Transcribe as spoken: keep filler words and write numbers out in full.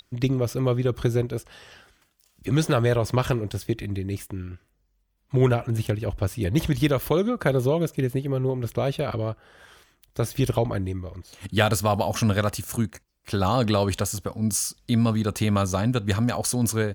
Ding, was immer wieder präsent ist. Wir müssen da mehr draus machen und das wird in den nächsten Monaten sicherlich auch passieren. Nicht mit jeder Folge, keine Sorge, es geht jetzt nicht immer nur um das Gleiche, aber das wird Raum einnehmen bei uns. Ja, das war aber auch schon relativ früh klar, glaube ich, dass es bei uns immer wieder Thema sein wird. Wir haben ja auch so unsere